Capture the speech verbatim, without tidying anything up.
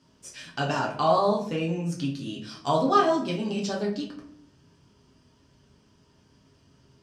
about all things geeky, all the while giving each other geek